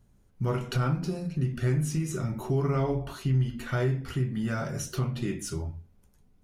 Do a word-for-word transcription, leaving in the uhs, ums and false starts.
Mortante, li pensis ankoraŭ pri mi kaj pri mia estonteco.